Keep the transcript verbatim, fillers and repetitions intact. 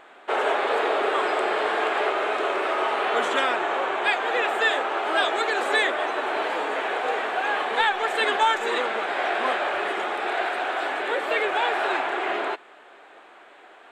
Where's Johnny? Hey, we're gonna sing. No, we're gonna sing. Hey, we're singing Varsity. We're singing Varsity.